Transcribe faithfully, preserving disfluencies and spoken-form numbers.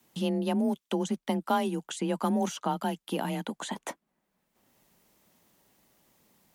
ja muuttuu sitten kaiuksi, joka murskaa kaikki ajatukset.